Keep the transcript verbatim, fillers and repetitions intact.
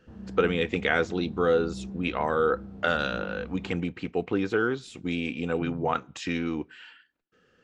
But I mean, I think as Libras, we are, uh, we can be people pleasers. We, you know, we want to